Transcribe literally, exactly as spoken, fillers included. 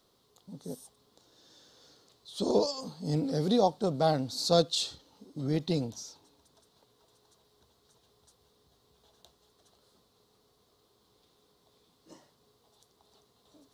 Okay. So, in every octave band such weightings